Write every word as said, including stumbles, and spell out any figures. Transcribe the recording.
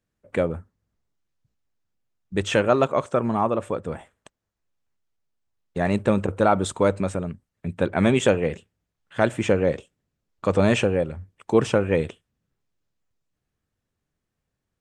مركبة بتشغل لك اكتر من عضلة في وقت واحد. يعني انت وانت بتلعب سكوات مثلا، انت الامامي شغال، خلفي شغال، قطنية شغالة، الكور شغال.